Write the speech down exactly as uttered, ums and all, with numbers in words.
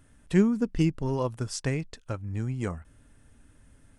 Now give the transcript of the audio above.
To the people of the state of New York.